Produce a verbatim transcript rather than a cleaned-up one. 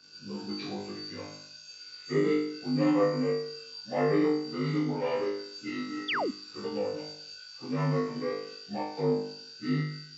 നിർമ്മിച്ചുകൊണ്ടിരിക്കുകയാണ്. ഏത് കുഞ്ഞാമേട്ടന് മഴയും വെയിലും കൊള്ളാതെ ഈ വീട്ടിൽ കിടന്നുറങ്ങാം. കുഞ്ഞാമേട്ടന്റെ മക്കളും ഈ